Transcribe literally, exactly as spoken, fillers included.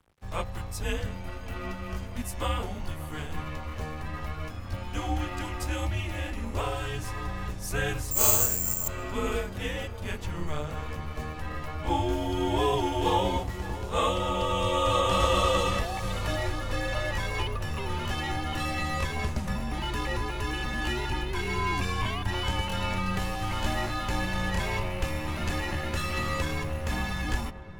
I pretend it's my only friend. No, it don't tell me any lies. Satisfied, but I can't catch your eye. Oh, oh, oh, oh.